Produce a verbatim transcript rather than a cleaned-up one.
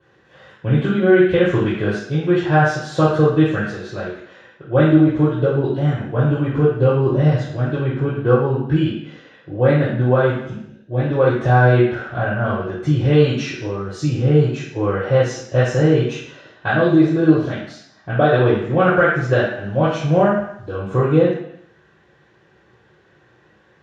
We need to be very careful because English has subtle differences like when do we put double M, when do we put double S, when do we put double P, when do I when do I type, I don't know, the T H or C H or S H and all these little things. And by the way, if you want to practice that and much more, don't forget